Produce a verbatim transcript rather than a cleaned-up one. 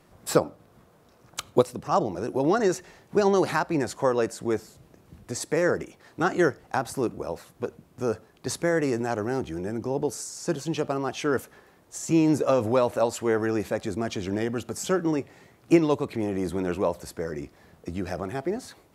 So what's the problem with it? Well, one is we all know happiness correlates with disparity, not your absolute wealth, but the disparity in that around you. And in global citizenship, I'm not sure if scenes of wealth elsewhere really affect you as much as your neighbors, but certainly in local communities when there's wealth disparity, you have unhappiness.